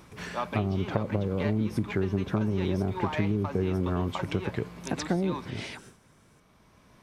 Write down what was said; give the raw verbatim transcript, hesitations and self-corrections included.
Um, taught by our own teachers internally, and after two years they earn their own certificate. That's great.